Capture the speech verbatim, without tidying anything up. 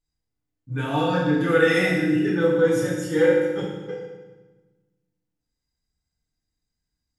No, yo lloré, yo dije, no puede ser cierto.